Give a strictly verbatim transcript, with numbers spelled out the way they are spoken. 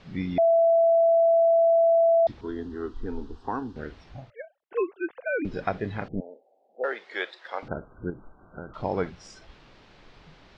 the in European legal farm rights. I've been having very good contact with uh, colleagues